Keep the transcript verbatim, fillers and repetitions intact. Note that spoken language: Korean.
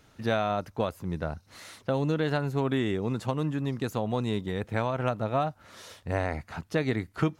자, 듣고 왔습니다. 자, 오늘의 잔소리. 오늘 전은주님께서 어머니에게 대화를 하다가, 예, 갑자기 이렇게 급